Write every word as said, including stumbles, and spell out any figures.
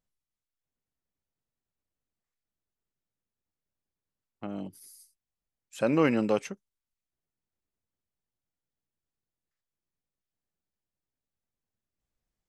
Ha. Sen de oynuyorsun daha çok.